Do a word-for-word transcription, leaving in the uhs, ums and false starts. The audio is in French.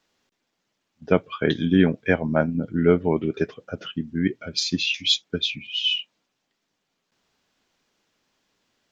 D'après Léon Herrmann, l'œuvre doit être attribuée à Cestius Bassus.